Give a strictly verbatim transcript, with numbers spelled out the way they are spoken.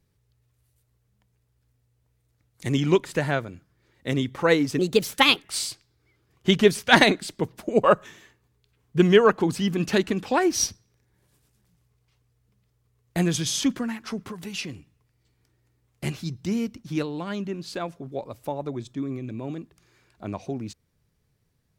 And he looks to heaven and he prays and he gives thanks. He gives thanks before the miracle's even taken place. And there's a supernatural provision. And he did, he aligned himself with what the Father was doing in the moment, and the Holy Spirit.